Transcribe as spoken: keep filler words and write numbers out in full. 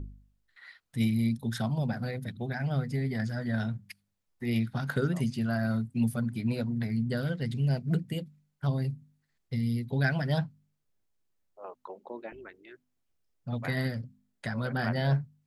Thì cuộc sống mà bạn ơi, phải cố gắng thôi chứ giờ sao giờ. Thì quá khứ thì chỉ là một phần kỷ niệm để nhớ, để chúng ta bước tiếp thôi. Thì cố gắng bạn nhé. Ờ, cũng cố gắng bạn nhé. Ok, Bạn cảm cố ơn gắng bạn lên nhé. nha.